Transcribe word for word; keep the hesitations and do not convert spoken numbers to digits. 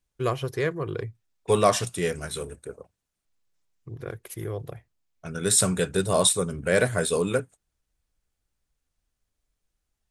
كل عشرة ايام ولا ايه؟ كل عشر ايام، عايز اقول لك كده. ده كتير والله. انا لسه مجددها اصلا امبارح، عايز اقول لك.